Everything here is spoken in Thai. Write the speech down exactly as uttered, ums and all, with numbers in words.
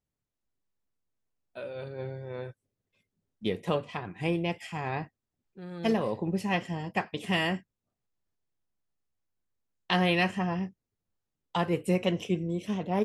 เออเดี๋ยวโทรถามให้นะคะอืฮัลโหลมคุณผู้ชายคะกลับไหมคะอะไรนะคะอ๋อเดี๋ยวเจอกันคืนนี้ค่ะได้